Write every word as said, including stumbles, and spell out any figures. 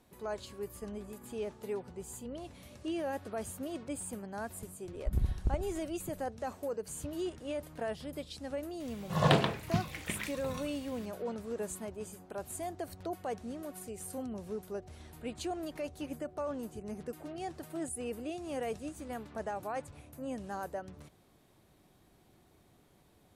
Оплачивается на детей от трёх до семи и от восьми до семнадцати лет. Они зависят от доходов семьи и от прожиточного минимума. Так, с первого июня он вырос на десять процентов, то поднимутся и суммы выплат. Причем никаких дополнительных документов и заявлений родителям подавать не надо.